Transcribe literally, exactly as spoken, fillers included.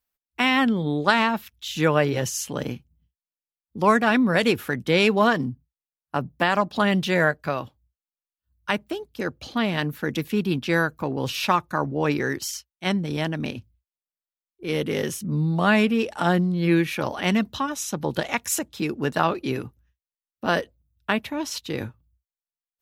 and laughed joyously. Lord, I'm ready for day one of Battle Plan Jericho. I think your plan for defeating Jericho will shock our warriors and the enemy. It is mighty unusual and impossible to execute without you, but I trust you.